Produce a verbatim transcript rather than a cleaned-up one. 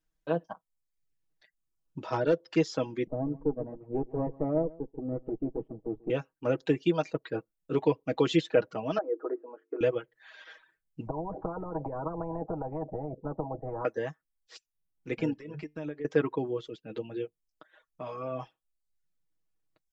था। भारत के संविधान को बनाना ये थोड़ा-सा तो तुमने ट्रिकी क्वेश्चन पूछ दिया। मतलब ट्रिकी मतलब क्या? रुको मैं कोशिश करता हूँ ना, ये थोड़ी-सी मुश्किल है बट दो साल और ग्यारह महीने तो लगे थे, इतना तो मुझे याद है। लेकिन दिन कितने लगे थे रुको वो सोचने दो मुझे। अ